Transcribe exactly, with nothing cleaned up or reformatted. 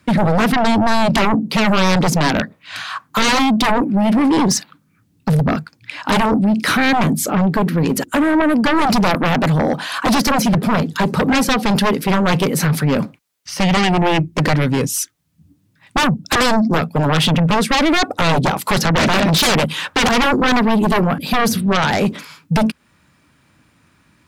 You can eleven me, don't care who I am, doesn't matter. I don't read reviews of the book. I don't read comments on Goodreads. I don't want to go into that rabbit hole. I just don't see the point. I put myself into it. If you don't like it, it's not for you. So you don't even read the good reviews? No. I mean, look, when the Washington Post wrote it up, uh, yeah, of course I read it and shared it. But I don't want to read either one. Here's why. Because